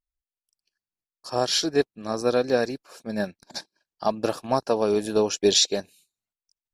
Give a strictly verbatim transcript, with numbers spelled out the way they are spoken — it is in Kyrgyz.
Каршы деп Назарали Арипов менен Абдрахматова өзү добуш беришкен.